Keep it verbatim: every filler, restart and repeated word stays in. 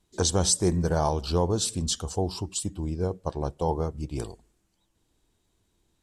Es va estendre als joves fins que fou substituïda per la toga viril.